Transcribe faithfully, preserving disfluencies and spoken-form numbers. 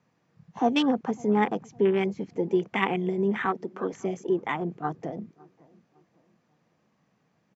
Having a personal experience with the data and learning how to process it are important.